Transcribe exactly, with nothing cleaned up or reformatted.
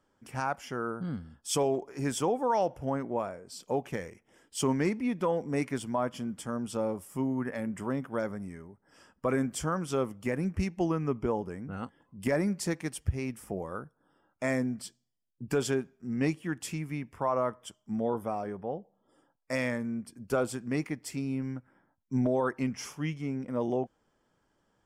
capture. Hmm. So his overall point was, okay, so maybe you don't make as much in terms of food and drink revenue, but in terms of getting people in the building, yeah. getting tickets paid for, and does it make your T V product more valuable? And does it make a team more intriguing in a local